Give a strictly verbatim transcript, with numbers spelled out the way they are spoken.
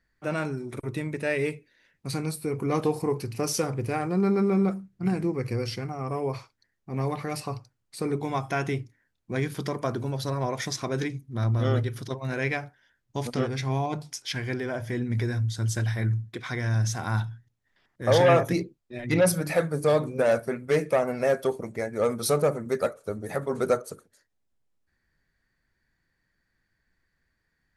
انا الروتين بتاعي ايه؟ مثلا الناس كلها تخرج تتفسح بتاع، لا لا لا لا لا، انا يا دوبك يا باشا انا اروح. انا اول حاجه اصحى، اصلي الجمعه بتاعتي، بجيب فطار بعد الجمعه. بصراحه ما اعرفش اصحى بدري، ب- ب- مم. بجيب فطار وانا راجع، وافطر يا مم. باشا واقعد شغل لي بقى فيلم كده، مسلسل حلو، جيب حاجه ساقعه، شغل هو التكييف في في ناس يعني. بتحب تقعد في البيت عن ان هي تخرج، يعني بيبقى انبساطها في البيت اكتر، بيحبوا البيت اكتر.